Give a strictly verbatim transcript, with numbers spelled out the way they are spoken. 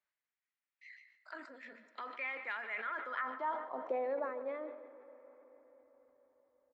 Ô kê, trời ơi, bạn nói là tui ăn chớ. Ô kê, bye bye nhá.